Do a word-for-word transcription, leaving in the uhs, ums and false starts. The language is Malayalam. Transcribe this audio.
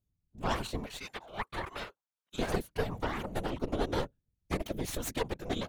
വാഷിംഗ് മെഷീന്റെ മോട്ടോറിന് ലൈഫ് ടൈം വാറന്റി നൽകുന്നുവെന്ന് എനിക്ക് വിശ്വസിക്കാൻ പറ്റുന്നില്ല.